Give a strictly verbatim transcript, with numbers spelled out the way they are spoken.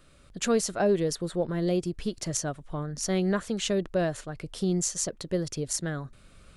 The choice of odours was what my lady piqued herself upon, saying nothing showed birth like a keen susceptibility of smell.